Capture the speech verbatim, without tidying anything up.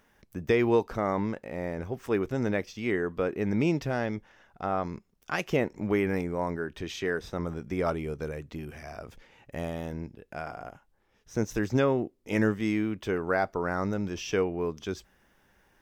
the day will come, and hopefully within the next year. But in the meantime, um, I can't wait any longer to share some of the, the audio that I do have. And uh, since there's no interview to wrap around them, this show will just